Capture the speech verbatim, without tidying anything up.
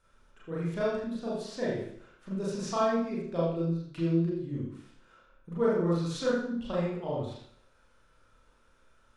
where he felt himself safe from the society of Dublin's gilded youth, and where there was a certain plain honesty.